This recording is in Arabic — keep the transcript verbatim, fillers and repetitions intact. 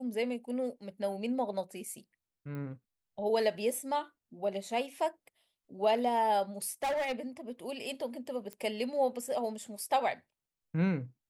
زي ما يكونوا متنومين مغناطيسي. امم هو لا بيسمع ولا شايفك ولا مستوعب انت بتقول ايه. انت ممكن تبقى بتكلمه، هو بس هو مش مستوعب. امم